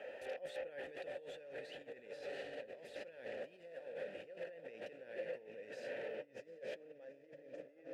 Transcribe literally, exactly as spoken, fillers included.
afspraak met de bosuilgeschiedenis. Een afspraak die hij al een heel klein beetje nagekomen is. Je ziet dat toen mijn lieblingsdier